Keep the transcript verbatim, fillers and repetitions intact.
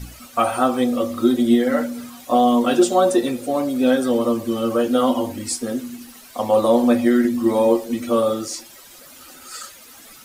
are having a good year. Um, I just wanted to inform you guys on what I'm doing right now. I'm beasting. I'm allowing my hair to grow out because